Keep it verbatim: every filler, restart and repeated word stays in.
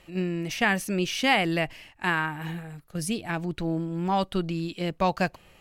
Mm, Charles Michel ha, così, ha avuto un moto di eh, poca